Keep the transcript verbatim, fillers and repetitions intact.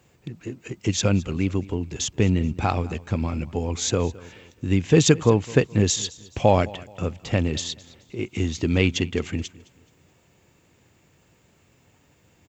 it's unbelievable, the spin and power that come on the ball. So the physical fitness part of tennis is the major difference.